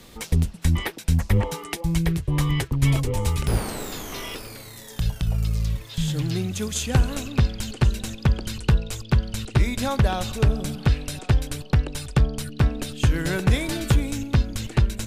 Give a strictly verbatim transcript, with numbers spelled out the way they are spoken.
生命就像一条大河，使人宁静